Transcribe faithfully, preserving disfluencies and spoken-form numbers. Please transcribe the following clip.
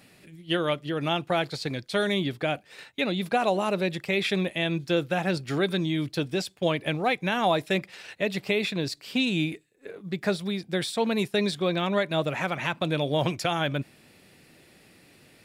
you're a, you're a non-practicing attorney. You've got, you know, you've got a lot of education, and uh, that has driven you to this point. And right now, I think education is key because we there's so many things going on right now that haven't happened in a long time. And